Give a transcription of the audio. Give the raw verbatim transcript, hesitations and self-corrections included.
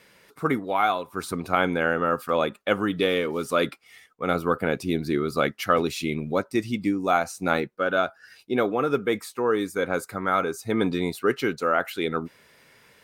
pretty wild for some time there. I remember for like every day it was like, when I was working at T M Z, it was like, Charlie Sheen, what did he do last night? But, uh, you know, one of the big stories that has come out is him and Denise Richards are actually in a